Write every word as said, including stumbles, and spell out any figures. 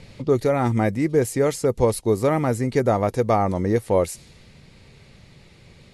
دکتر احمدی، بسیار سپاسگزارم از اینکه دعوت برنامه فارسی